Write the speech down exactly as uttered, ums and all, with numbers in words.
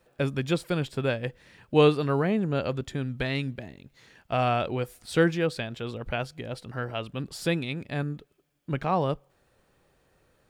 as they just finished today, was an arrangement of the tune Bang Bang, uh, with Sergio Sanchez, our past guest, and her husband, singing, and Micala